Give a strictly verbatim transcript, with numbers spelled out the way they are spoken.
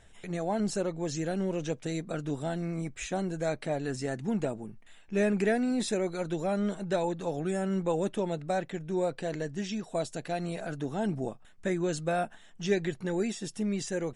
نێوان سەرۆکوەزیران و ڕەجەب تەیب ئەردوغانی پیشان دەدا کە لە زیادبووندا بوون. لە هەنگرانی سەرۆک ئەردوغان داود ئۆغڵویان بەوە تۆمەتبار کردووە کە لە دژی خواستەکانی ئەردوغان بووە پەیوەست بە جێگرتنەوەی سیستمی سەرۆک